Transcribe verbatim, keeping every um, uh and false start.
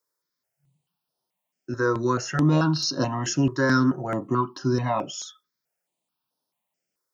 The Wassermans and Russell Down were brought to the house.